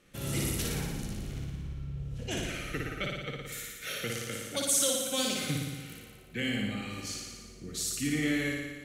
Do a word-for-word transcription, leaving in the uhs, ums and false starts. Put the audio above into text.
What's so funny? Damn, Miles. We're skinny